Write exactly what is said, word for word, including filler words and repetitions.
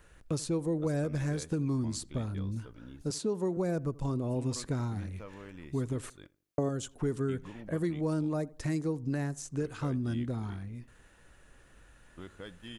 A silver web has the moon spun, a silver web upon all the sky, where the stars quiver, every one like tangled gnats that hum and die.